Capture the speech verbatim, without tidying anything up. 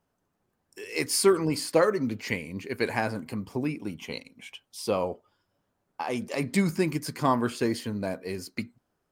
it's certainly starting to change if it hasn't completely changed. So I, I do think it's a conversation that is be,